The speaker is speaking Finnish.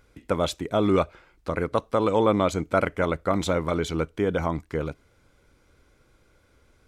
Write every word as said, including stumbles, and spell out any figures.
riittävästi älyä tarjota tälle olennaisen tärkeälle kansainväliselle tiedehankkeelle